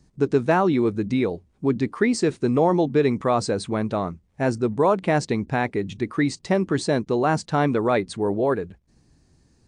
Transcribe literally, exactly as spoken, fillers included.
that the value of the deal would decrease if the normal bidding process went on, as the broadcasting package decreased ten percent the last time the rights were awarded.